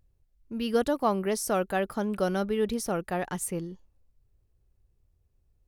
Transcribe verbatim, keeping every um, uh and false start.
বিগত কংগ্ৰেছ চৰকাৰখন গণবিৰোধী চৰকাৰ আছিল